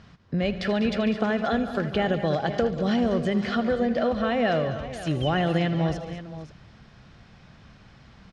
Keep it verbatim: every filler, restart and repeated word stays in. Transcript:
Make twenty twenty-five unforgettable at the Wilds in Cumberland, Ohio. See wild animals